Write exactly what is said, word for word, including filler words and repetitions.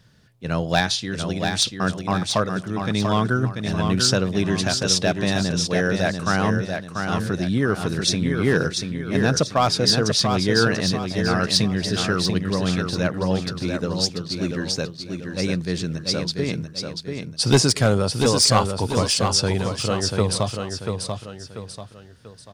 You know, last year's you know, leaders last year's aren't, leaders aren't part of the group any longer, and a new set of leaders have to step in and wear that crown uh, for the year, for their senior year. And that's a process every single year, and our seniors this year are really growing into that role to be those leaders that they envision themselves being. So this is kind of a philosophical question, so, you know, put on your philosophical.